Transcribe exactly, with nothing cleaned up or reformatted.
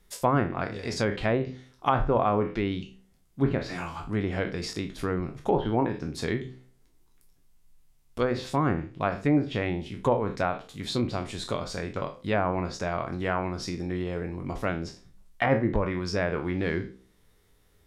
fine. Like, yeah. It's okay. I thought I would be, we kept saying, oh, I really hope they sleep through. Of course, we wanted them to. But it's fine. Like, things change. You've got to adapt. You've sometimes just got to say, look, yeah, I want to stay out, and yeah, I want to see the new year in with my friends. Everybody was there that we knew.